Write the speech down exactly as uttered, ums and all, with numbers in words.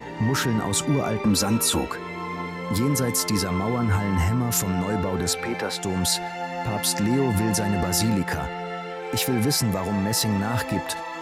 Muscheln aus uraltem Sandzug. Jenseits dieser Mauern hallen Hämmer vom Neubau des Petersdoms. Papst Leo will seine Basilika. Ich will wissen, warum Messing nachgibt